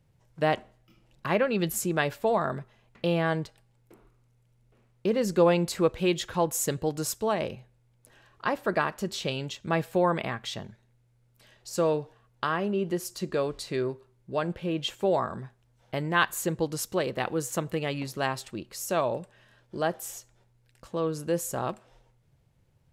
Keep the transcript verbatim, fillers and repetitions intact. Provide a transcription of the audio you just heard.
that I don't even see my form, and it is going to a page called Simple Display. I forgot to change my form action. So I need this to go to One Page Form and not Simple Display. That was something I used last week. So let's close this up.